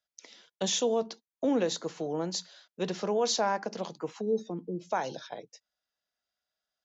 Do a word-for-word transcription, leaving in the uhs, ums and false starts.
In soad ûnlustgefoelens wurde feroarsake troch it gefoel fan ûnfeilichheid.